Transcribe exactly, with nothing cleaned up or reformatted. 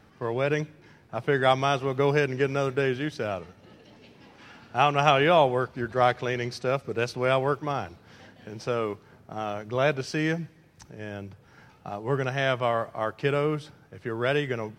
for a wedding. I figure I might as well go ahead and get another day's use out of it. I don't know how y'all work your dry cleaning stuff, but that's the way I work mine. And so uh, glad to see you. And uh, we're going to have our, our kiddos. If you're ready, going to